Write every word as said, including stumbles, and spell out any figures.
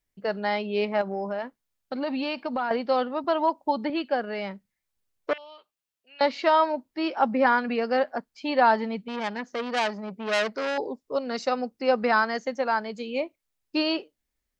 करना है, ये है वो है, मतलब ये एक बाहरी तौर पे, पर वो खुद ही कर रहे हैं। तो नशा मुक्ति अभियान भी, अगर अच्छी राजनीति है ना, सही राजनीति है, तो उसको नशा मुक्ति अभियान ऐसे चलाने चाहिए कि